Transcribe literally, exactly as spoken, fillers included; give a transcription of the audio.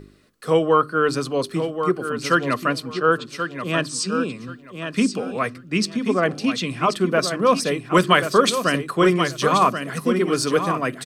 co-workers as well as people, people from church, you know, friends from church, and seeing people like these people that I'm teaching how to invest in real estate with my first friend quitting his job. I think it was within like